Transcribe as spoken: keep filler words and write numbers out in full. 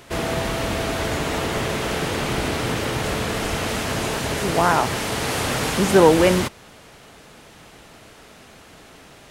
Wow. These little wind